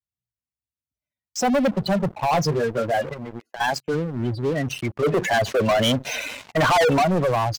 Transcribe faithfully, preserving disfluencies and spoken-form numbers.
Some of the potential positives are that it may be faster, easier, and cheaper to transfer money and higher money velocity